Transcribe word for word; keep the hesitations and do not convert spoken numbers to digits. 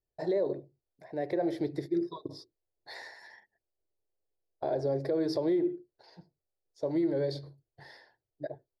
اهلاوي. احنا كده مش متفقين خالص. آه، زملكاوي صميم. صميم يا باشا. لا.